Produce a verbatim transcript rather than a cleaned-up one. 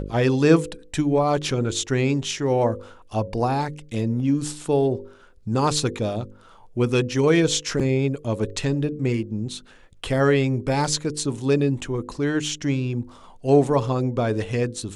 I lived to watch on a strange shore a black and youthful Nausicaa with a joyous train of attendant maidens carrying baskets of linen to a clear stream overhung by the heads of